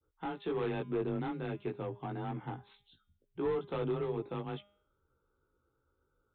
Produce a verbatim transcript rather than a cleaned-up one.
هرچه باید بدانم در کتابخانه‌ام هست. دور تا دور اتاقش